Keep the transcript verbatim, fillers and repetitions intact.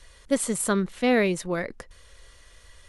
This is some fairy's work.